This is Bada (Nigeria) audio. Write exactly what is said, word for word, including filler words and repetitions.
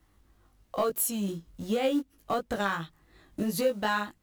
oti yei otra nzue ba